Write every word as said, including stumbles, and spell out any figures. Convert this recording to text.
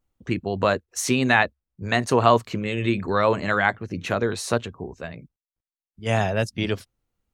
people, but seeing that mental health community grow and interact with each other is such a cool thing. Yeah, that's beautiful.